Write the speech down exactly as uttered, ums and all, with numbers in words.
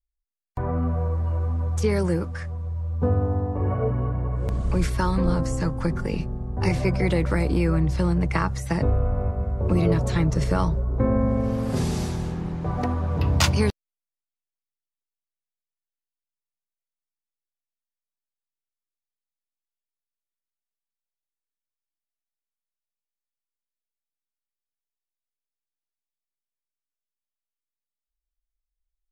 Dear Luke, we fell in love so quickly. I figured I'd write you and fill in the gaps that we didn't have time to fill. Here's